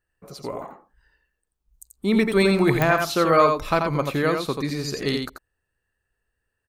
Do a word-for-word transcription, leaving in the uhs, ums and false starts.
as well. In between, we have several type of materials. So this is a